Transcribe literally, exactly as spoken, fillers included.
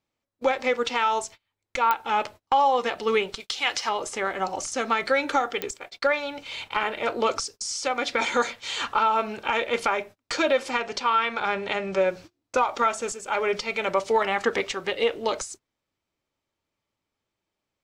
wet paper towels, got up all of that blue ink. You can't tell it's there at all. So my green carpet is back to green, and it looks so much better. Um, I, if I could have had the time and, and the thought processes, I would have taken a before and after picture, but it looks